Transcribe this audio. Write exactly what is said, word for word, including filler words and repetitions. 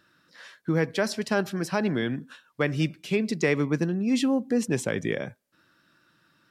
who had just returned from his honeymoon when he came to David with an unusual business idea.